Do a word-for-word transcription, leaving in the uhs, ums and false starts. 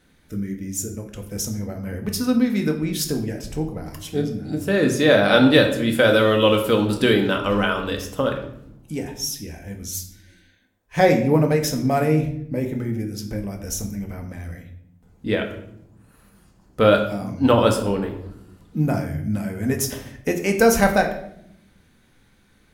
the movies that knocked off There's Something About Mary, which is a movie that we've still yet to talk about, actually, isn't it? It is, yeah. And yeah, to be fair, there were a lot of films doing that around this time. Yes, yeah. It was, hey, you want to make some money? Make a movie that's a bit like There's Something About Mary. Yeah. But um, not as horny. No, no. And it's it, it does have that